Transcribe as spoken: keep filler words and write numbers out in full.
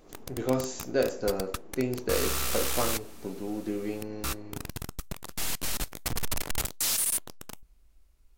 because that's the things that is quite fun to do during